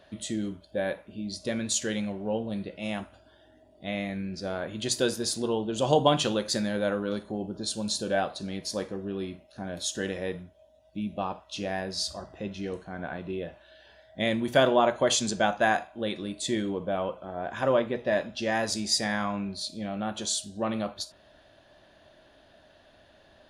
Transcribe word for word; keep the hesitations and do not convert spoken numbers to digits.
YouTube that he's demonstrating a Roland amp, and uh, he just does this little, there's a whole bunch of licks in there that are really cool, but this one stood out to me. It's like a really kind of straight ahead bebop jazz arpeggio kind of idea. And we've had a lot of questions about that lately too, about uh, how do I get that jazzy sound, you know, not just running up